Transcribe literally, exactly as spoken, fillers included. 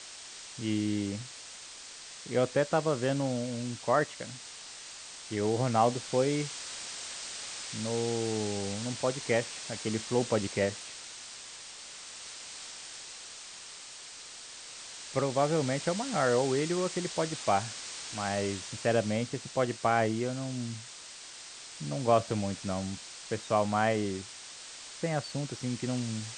E eu até tava vendo um, um corte, cara, que o Ronaldo foi no num podcast, aquele Flow Podcast. Provavelmente é o maior, ou ele ou aquele Podpah. Mas sinceramente esse Podpah aí eu não não gosto muito não. Pessoal mais sem assunto, assim, que não